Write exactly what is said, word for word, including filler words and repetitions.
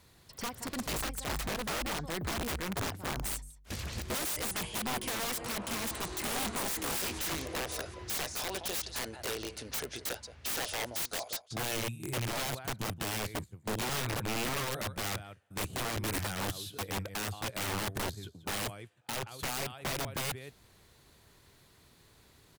Tactic and Physics are available on third-party streaming platforms. This is the Hidden Killers podcast with Tony Bosco, featuring author, psychologist, and daily contributor, Sean Scott. We, in the last couple of days, learned more about the Human House and Asa Arrow with his wife outside quite a bit.